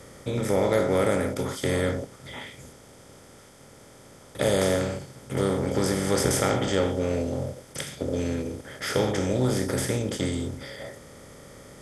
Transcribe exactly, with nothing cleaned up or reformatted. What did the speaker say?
em voga agora, né? Porque, é, inclusive você sabe de algum, algum show de música, assim, que